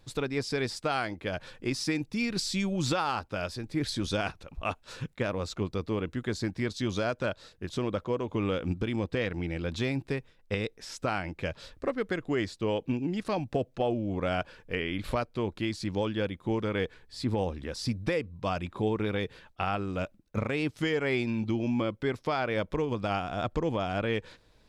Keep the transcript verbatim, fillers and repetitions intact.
di essere stanca e sentirsi usata, sentirsi usata, ma caro ascoltatore, più che sentirsi usata, sono d'accordo col primo termine, la gente è stanca. Proprio per questo mi fa un po' paura eh, il fatto che si voglia ricorrere, si voglia, si debba ricorrere al referendum per fare approva- approvare